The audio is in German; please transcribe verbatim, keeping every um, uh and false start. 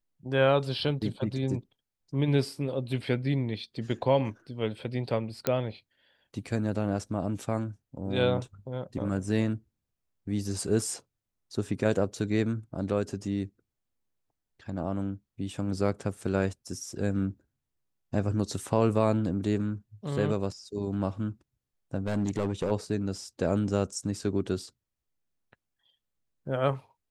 Ja, das stimmt, die Die, die, die, verdienen mindestens, also die verdienen nicht, die bekommen, die, weil die verdient haben das gar nicht. die können ja dann erstmal anfangen Ja, und ja, die ja. mal sehen, wie es ist, so viel Geld abzugeben an Leute, die, keine Ahnung, wie ich schon gesagt habe, vielleicht das, ähm, einfach nur zu faul waren, im Leben Mhm. selber was zu machen. Dann werden die, glaube ich, auch sehen, dass der Ansatz nicht so gut ist. Ja.